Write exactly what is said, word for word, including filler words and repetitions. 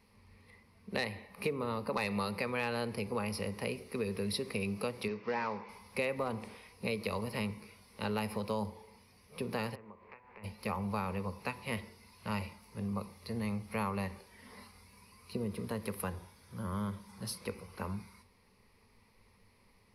Đây, khi mà các bạn mở camera lên thì các bạn sẽ thấy cái biểu tượng xuất hiện có chữ Browse kế bên ngay chỗ cái thằng à, Live Photo. Chúng ta có thể bật tắt này, chọn vào để bật tắt ha. Rồi mình bật tính năng Browse lên. Khi mà chúng ta chụp hình đó, nó sẽ chụp một tấm.